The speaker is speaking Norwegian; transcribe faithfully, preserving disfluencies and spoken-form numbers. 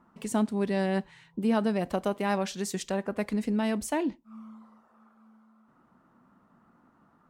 ikke sant, hvor de hadde vedtatt at jeg var så ressurssterk at jeg kunne finne meg jobb selv.